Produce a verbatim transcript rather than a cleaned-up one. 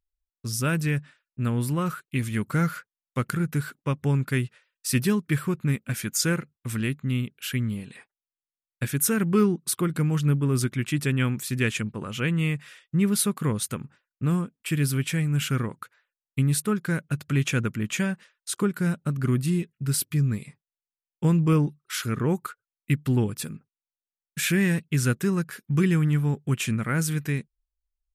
Сзади, на узлах и вьюках, покрытых попонкой, сидел пехотный офицер в летней шинели. Офицер был, сколько можно было заключить о нем в сидячем положении, невысок ростом, но чрезвычайно широк, и не столько от плеча до плеча, сколько от груди до спины. Он был широк и плотен. Шея и затылок были у него очень развиты,